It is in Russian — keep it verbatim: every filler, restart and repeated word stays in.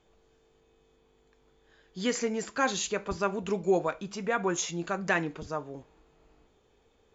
если не скажешь я позову другого и тебя больше никогда не позову